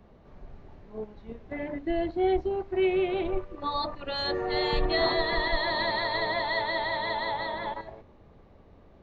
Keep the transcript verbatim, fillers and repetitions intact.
Mon Dieu, Père de Jésus-Christ, notre Seigneur.